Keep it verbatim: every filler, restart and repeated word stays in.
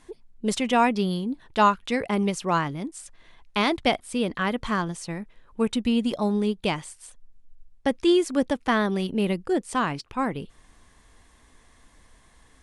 Mister Jardine, Doctor and Miss Rylance, Aunt Betsy and Ida Palliser were to be the only guests. But these with the family made a good-sized party.